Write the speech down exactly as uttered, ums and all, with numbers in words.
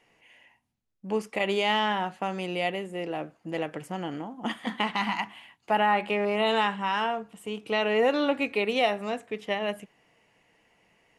Buscaría familiares de la, de la persona, ¿no? Para que vieran, ajá, pues sí, claro, era lo que querías, ¿no? Escuchar así.